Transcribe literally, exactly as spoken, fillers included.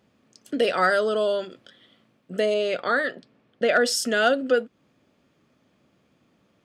They are a little, they aren't, they are snug, but